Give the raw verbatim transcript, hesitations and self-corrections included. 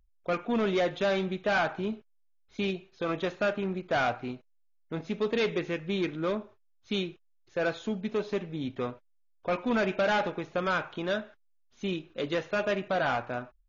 Qualcuno li ha già invitati? Sì, sono già stati invitati. Non si potrebbe servirlo? Sì, sarà subito servito. Qualcuno ha riparato questa macchina? Sì, è già stata riparata.